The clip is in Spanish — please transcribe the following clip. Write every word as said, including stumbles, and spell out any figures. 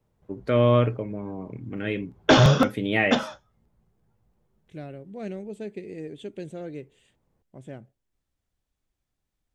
productor, como, bueno, hay infinidades. Claro. Bueno, vos sabés que eh, yo pensaba que, o sea,